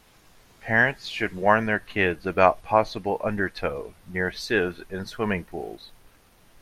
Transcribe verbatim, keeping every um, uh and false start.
Parents should warn their kids about possible undertow near sieves in swimming pools.